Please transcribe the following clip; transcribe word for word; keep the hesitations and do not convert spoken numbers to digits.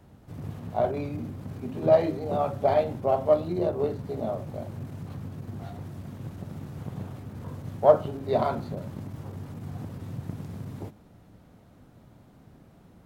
Are we utilizing our time properly or wasting our time? What should be the answer?